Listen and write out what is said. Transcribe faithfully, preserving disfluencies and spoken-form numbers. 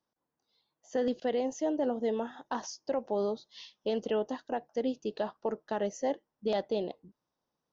Se diferencian de los demás artrópodos, entre otras características, por carecer de antenas.